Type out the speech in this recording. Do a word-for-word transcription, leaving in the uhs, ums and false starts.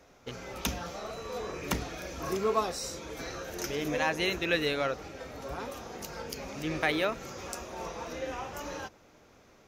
Lima bos. Bin merasin itu lo jadi korot. Limpayo.